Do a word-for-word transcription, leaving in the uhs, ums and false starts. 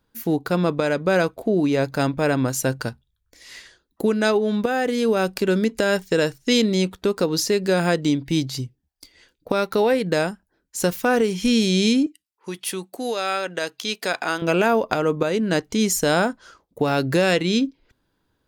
kama barabara kuu ya Kampala Masaka. Kuna umbali wa kilomita thelathini kutoka Busega hadi Mpigi. Kwa kawaida, safari hii huchukua dakika angalau arobaini na tisa kwa gari